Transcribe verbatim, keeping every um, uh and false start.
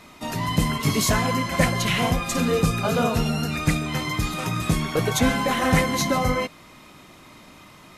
You decided that you had to live alone, but the truth behind the story